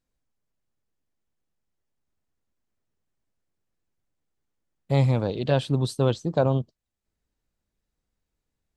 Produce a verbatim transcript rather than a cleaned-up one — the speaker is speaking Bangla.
হ্যাঁ হ্যাঁ ভাই, এটা আসলে বুঝতে পারছি, কারণ